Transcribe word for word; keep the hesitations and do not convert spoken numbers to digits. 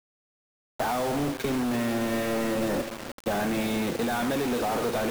او ممكن يعني الاعمال اللي اتعرضت عليه